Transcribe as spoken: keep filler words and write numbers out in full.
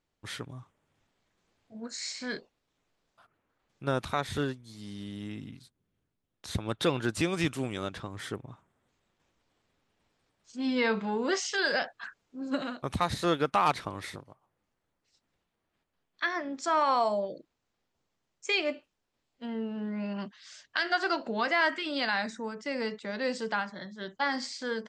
不是吗？不是。那它是以什么政治经济著名的城市吗？也不是。那它是个大城市吗？按照这个，嗯，按照这个国家的定义来说，这个绝对是大城市，但是